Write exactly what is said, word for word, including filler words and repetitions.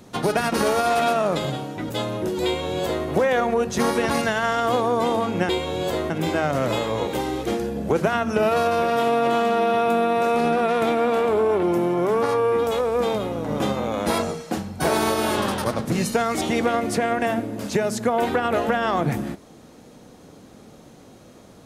Without love, where would you be now? No, no. Without love, well, the pistons keep on turning, just go round and round.